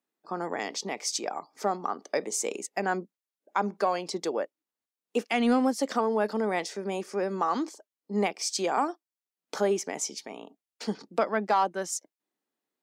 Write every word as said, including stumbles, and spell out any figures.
on a ranch next year for a month overseas, and I'm I'm going to do it. If anyone wants to come and work on a ranch for me for a month next year, please message me. But regardless,